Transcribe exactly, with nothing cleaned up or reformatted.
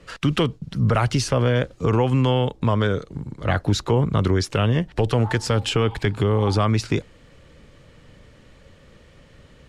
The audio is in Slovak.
Tuto v Bratislave rovno máme Rakúsko na druhej strane. Potom, keď sa človek tak zamyslí,